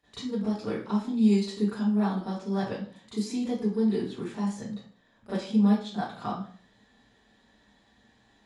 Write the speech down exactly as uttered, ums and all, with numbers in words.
Tim the butler often used to come round about eleven to see that the windows were fastened, but he might not come.